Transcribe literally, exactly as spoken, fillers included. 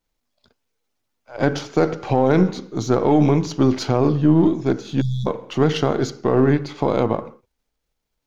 At that point, the omens will tell you that your treasure is buried forever.